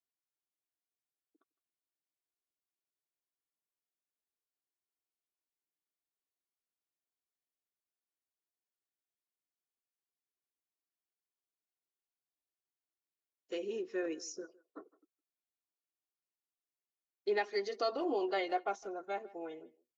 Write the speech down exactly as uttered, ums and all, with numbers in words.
Terrível isso. E na frente de todo mundo ainda passando a vergonha.